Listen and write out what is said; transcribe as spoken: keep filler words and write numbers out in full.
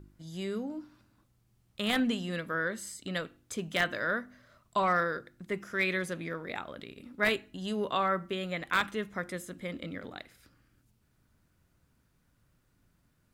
you and the universe, you know, together are the creators of your reality, right? You are being an active participant in your life.